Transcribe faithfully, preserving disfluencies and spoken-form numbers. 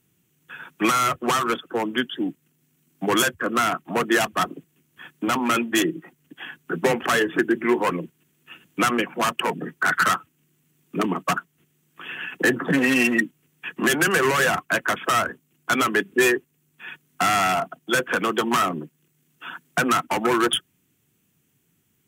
na one responded to Moleta na Modiaba na Monday the bonfire said the drew honor na me wato kakra na mapa enti me ne me lawyer ekasai ana me de ah letter no the man ana omo